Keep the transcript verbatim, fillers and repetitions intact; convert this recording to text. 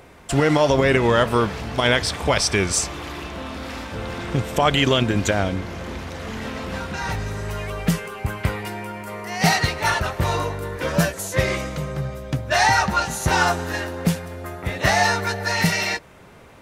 Swim all the way to wherever my next quest is. Foggy London town. Any kind of fool could see there was something in everything.